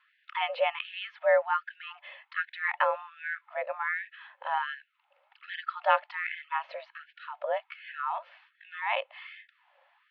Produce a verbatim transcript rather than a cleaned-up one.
and Janet Hayes, we're welcoming Doctor Elmer Rigamer, uh, medical doctor and Masters of Public Health. Am I right?